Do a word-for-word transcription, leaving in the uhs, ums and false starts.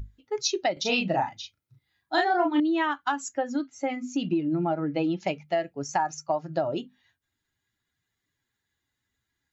cât și pe cei dragi. În România a scăzut sensibil numărul de infectări cu SARS-CoV doi,